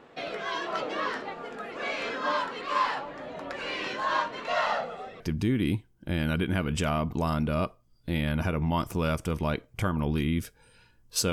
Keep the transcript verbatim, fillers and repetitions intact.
Active duty, and I didn't have a job lined up, and I had a month left of like terminal leave.